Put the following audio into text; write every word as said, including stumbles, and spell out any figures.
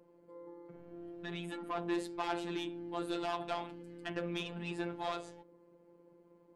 The reason for this partially was the lockdown, and the main reason was